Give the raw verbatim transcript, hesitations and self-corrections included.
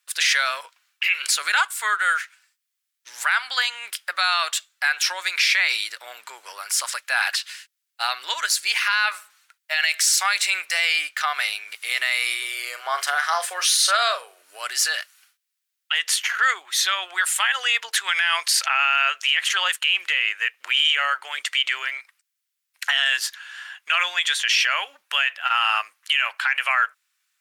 of the show. So without further rambling about and throwing shade on Google and stuff like that, um, Lotus, we have an exciting day coming in a month and a half or so. What is it? It's true. So we're finally able to announce uh, the Extra Life Game Day that we are going to be doing as not only just a show, but, um, you know, kind of our